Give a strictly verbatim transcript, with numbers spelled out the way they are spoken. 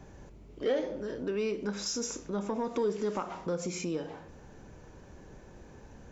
eh the the four four two is near the C C ah